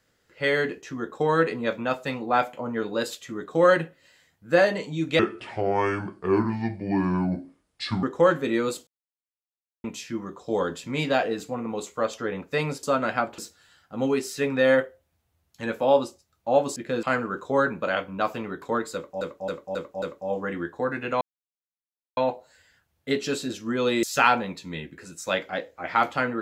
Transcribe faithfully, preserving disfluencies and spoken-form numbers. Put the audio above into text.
paired to record and you have nothing left on your list to record, then you get time out of the blue to record videos to record. To me, that is one of the most frustrating things. Son, I have to, I'm always sitting there, and if all this, all of us because time to record, but I have nothing to record because I've, I've, I've, I've, I've already recorded it all. It just is really saddening to me because it's like I, I have time to